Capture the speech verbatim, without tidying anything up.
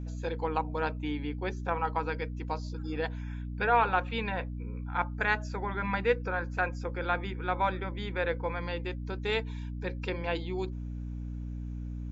essere collaborativi, questa è una cosa che ti posso dire, però alla fine mh, apprezzo quello che mi hai detto, nel senso che la, vi- la voglio vivere come mi hai detto te, perché mi aiuta